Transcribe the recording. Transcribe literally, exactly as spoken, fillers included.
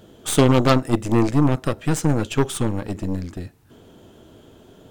sonradan edinildi mi, hatta piyasadan da çok sonra edinildi.